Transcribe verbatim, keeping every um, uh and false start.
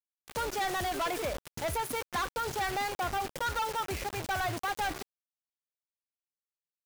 চেয়ারম্যানের বাড়িতে এসএসসির প্রাক্তন চেয়ারম্যান তথা উত্তরবঙ্গ বিশ্ববিদ্যালয়ের উপাচার্য